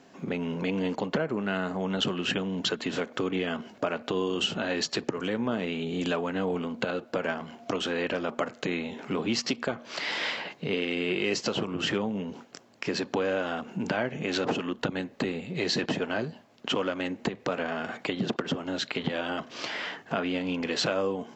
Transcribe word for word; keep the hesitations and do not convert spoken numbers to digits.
en, en encontrar una, una solución satisfactoria para todos a este problema y, y la buena voluntad para proceder a la parte logística. Eh, esta solución que se pueda dar es absolutamente excepcional, solamente para aquellas personas que ya habían ingresado